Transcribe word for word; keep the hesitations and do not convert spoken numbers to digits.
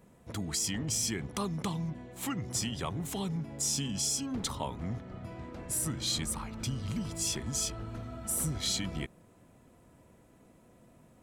笃行显担当，奋楫扬帆起新程。四十载砥砺前行，四十年。